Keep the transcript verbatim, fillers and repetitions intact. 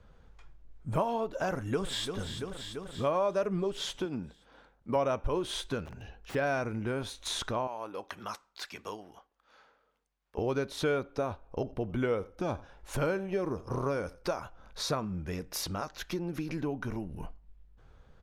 Vad är lusten? Vad är musten? Bara pusten, kärnlöst skal och mattgebo. På det söta och på blöta följer röta, samvetsmatken vill då gro.